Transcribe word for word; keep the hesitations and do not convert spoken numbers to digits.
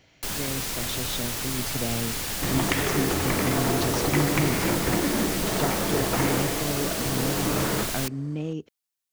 Very special show for you today. Please stay in just a moment. Doctor Michael Nova, or Nate.